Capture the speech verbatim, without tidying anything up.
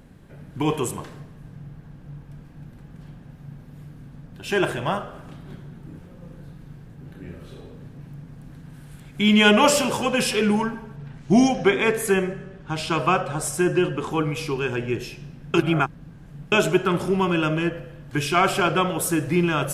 באותו זמן. קשה לכם, אה? עניינו של חודש אלול הוא בעצם השבת הסדר בכל מישורי היש. רש בתנחומה מלמד, בשעה שאדם עושה דין לעצמו,